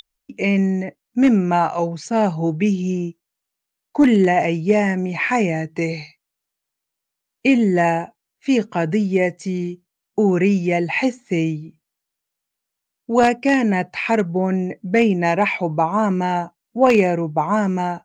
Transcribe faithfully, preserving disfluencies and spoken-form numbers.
مما أوصاه به كل أيام حياته، إلا في قضية أوريا الحثي. وكانت حرب بين رحبعام ويربعام